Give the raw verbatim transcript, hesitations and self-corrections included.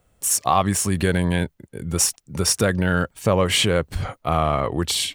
obviously getting it, the, the Stegner Fellowship, uh, which